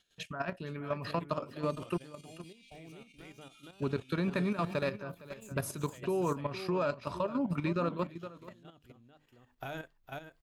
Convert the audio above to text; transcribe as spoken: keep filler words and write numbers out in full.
معاك لان بيبقى مشروع بيبقى دكتور ودكتورين تانيين او ثلاثه، بس دكتور مشروع التخرج ليه درجات